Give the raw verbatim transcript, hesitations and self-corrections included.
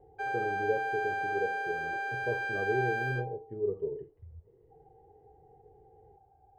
Sono in diverse configurazioni e possono avere uno o più rotori.